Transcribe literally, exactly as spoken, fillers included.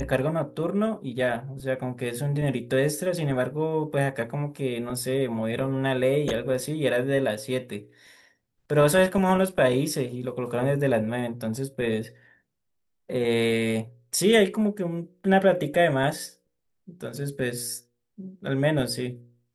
cargo nocturno y ya, o sea, como que es un dinerito extra, sin embargo, pues acá como que, no sé, movieron una ley y algo así y era desde las siete, pero eso es como son los países y lo colocaron desde las nueve, entonces pues eh, sí, hay como que un- una plática de más, entonces pues al menos sí.